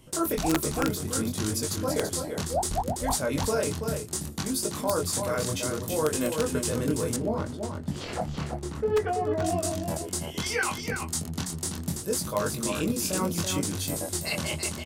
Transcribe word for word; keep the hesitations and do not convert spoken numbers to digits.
Perfect game for groups between two and six players. Here's how you play. Use the cards to guide what you record and interpret them any way you want. This card can be any sound you choose.